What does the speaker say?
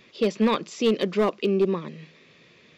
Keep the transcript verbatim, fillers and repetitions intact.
he has not seen a drop in demand.